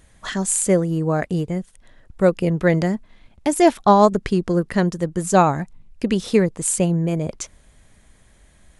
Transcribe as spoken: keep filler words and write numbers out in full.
"How silly you are, Edith," broke in Brenda, "as if all the people who come to the bazaar could be here at the same minute."